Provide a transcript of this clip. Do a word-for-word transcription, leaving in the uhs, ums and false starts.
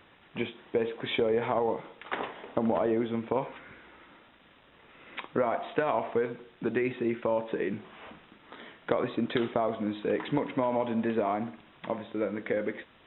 just basically show you how and what I use them for. Right, to start off with the D C fourteen. Got this in two thousand six, much more modern design obviously than the Kirby.